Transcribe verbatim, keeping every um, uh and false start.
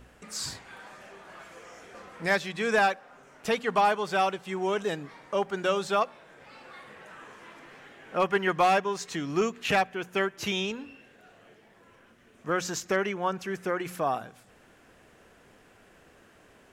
And as you do that, take your Bibles out, if you would, and open those up. Open your Bibles to Luke chapter thirteen, verses thirty-one through thirty-five.